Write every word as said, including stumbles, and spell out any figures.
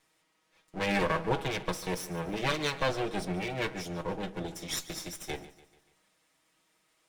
На ее работу непосредственное влияние оказывают изменения в международной политической системе.